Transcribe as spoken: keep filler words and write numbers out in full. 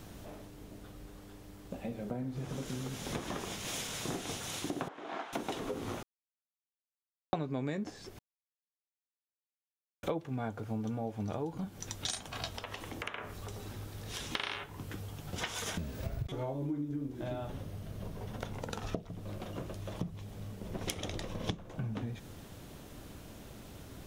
Nou, ik zou bijna zeggen dat hij... Van het moment. Openmaken van de mol van de ogen. Vooral, dat moet je niet doen. Ja.